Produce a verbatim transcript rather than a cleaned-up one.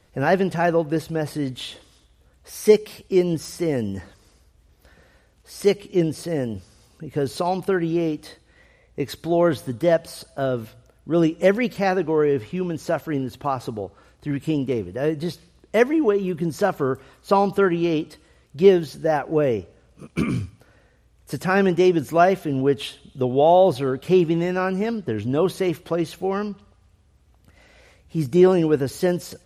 And I've entitled this message, Sick in Sin. Sick in Sin. Because Psalm thirty-eight explores the depths of really every category of human suffering that's possible through King David. Uh, just every way you can suffer, Psalm thirty-eight gives that way. It's a time in David's life in which the walls are caving in on him. There's no safe place for him. He's dealing with a sense